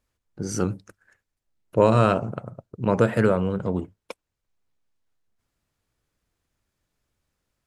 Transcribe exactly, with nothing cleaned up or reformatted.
بالظبط. فهو الموضوع حلو عموما قوي.